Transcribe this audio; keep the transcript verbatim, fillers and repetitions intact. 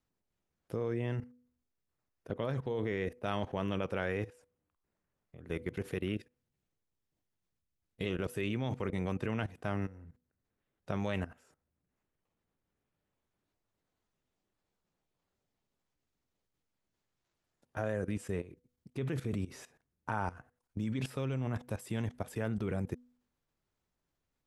¿Todo bien? ¿Te acuerdas del juego que estábamos jugando la otra vez? El de qué preferís. Eh, lo seguimos porque encontré unas que están tan buenas. A ver, dice, ¿qué preferís? A. Vivir solo en una estación espacial durante